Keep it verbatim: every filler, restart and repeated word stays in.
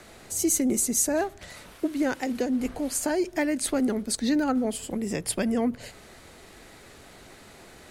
si c'est nécessaire, ou bien elle donne des conseils à l'aide-soignante, parce que généralement ce sont les aides-soignantes